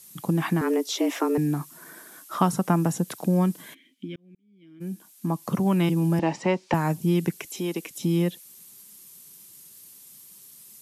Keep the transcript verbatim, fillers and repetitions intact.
نكون نحن عم نتشافى منها، خاصة بس تكون يوميا مقرونة بممارسات تعذيب كتير كتير